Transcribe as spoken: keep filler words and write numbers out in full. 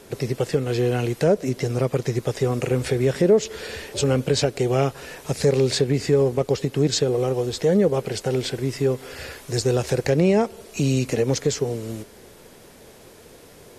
Participación la Generalitat y tendrá participación Renfe Viajeros. Es una empresa que va a hacer el servicio, va a constituirse a lo largo de este año, va a prestar el servicio desde la cercanía y creemos que es un